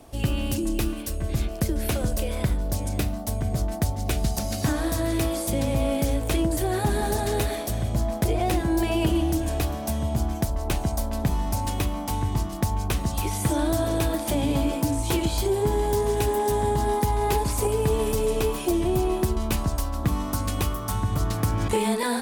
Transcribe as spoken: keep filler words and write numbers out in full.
Been a